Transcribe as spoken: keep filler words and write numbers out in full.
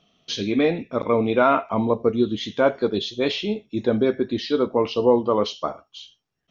El seguiment es reunirà amb la periodicitat que decideixi i també a petició de qualsevol de les parts.